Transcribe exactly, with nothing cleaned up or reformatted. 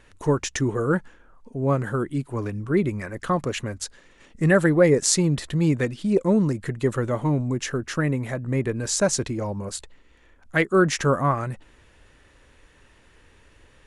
court to her, one her equal in breeding and accomplishments. In every way it seemed to me that he only could give her the home which her training had made a necessity almost. I urged her on,